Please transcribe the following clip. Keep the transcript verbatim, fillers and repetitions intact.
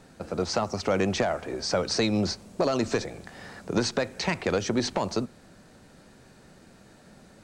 Of South Australian charities, so it seems, well, only fitting that this spectacular should be sponsored